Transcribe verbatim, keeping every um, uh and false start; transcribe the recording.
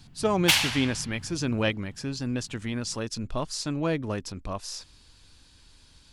So Mister Venus mixes and W E G mixes, and Mister Venus lights and puffs, and W E G lights and puffs.